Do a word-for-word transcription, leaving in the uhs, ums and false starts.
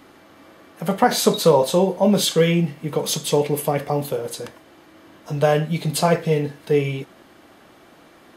If I press subtotal, on the screen you've got a subtotal of five pounds thirty, and then you can type in the